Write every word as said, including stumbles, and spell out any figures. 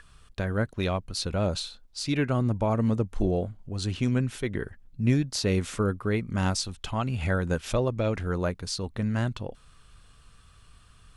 Directly opposite us, seated on the bottom of the pool, was a human figure, nude save for a great mass of tawny hair that fell about her like a silken mantle.